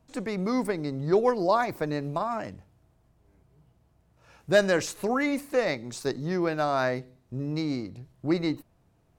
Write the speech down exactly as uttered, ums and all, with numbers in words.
to be moving in your life and in mine, then there's three things that you and I need. We need